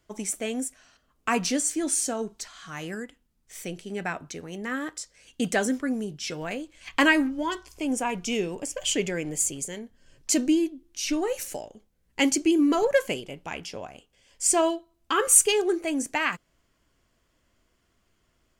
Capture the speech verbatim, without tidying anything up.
all these things. I just feel so tired thinking about doing that. It doesn't bring me joy. And I want the things I do, especially during the season, to be joyful and to be motivated by joy. So I'm scaling things back.